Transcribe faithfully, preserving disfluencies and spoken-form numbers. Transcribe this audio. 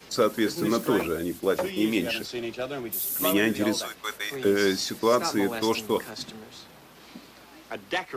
Соответственно, тоже они платят не меньше. Меня интересует в этой э, ситуации то, что